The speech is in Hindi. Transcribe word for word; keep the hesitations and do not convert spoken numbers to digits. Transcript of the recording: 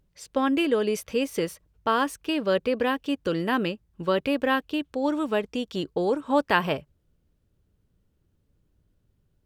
स्पॉन्डिलोलिस्थेसिस पास के वर्टेब्रा की तुलना में वर्टेब्रा के पूर्ववर्ती की ओर होता है।